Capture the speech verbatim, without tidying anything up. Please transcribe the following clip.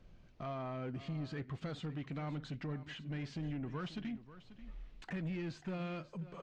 Uh, he's a professor of economics at George Mason University, and he is the